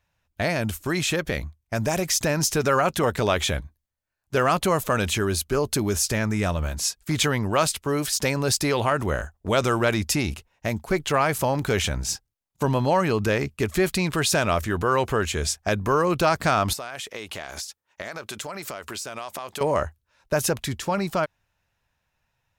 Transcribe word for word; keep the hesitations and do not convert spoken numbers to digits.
And free shipping, and that extends to their outdoor collection. Their outdoor furniture is built to withstand the elements, featuring rust-proof stainless steel hardware, weather-ready teak, and quick-dry foam cushions. For Memorial Day, get fifteen percent off your Burrow purchase at burrow.com slash ACAST and up to twenty-five percent off outdoor. That's up to twenty-five percent.